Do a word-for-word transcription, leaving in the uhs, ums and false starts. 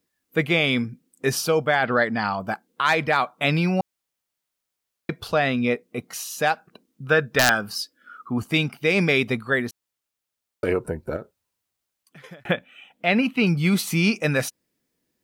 the game is so bad right now that I doubt anyone playing it except the devs who think they made the greatest. I hope think that. Anything you see in the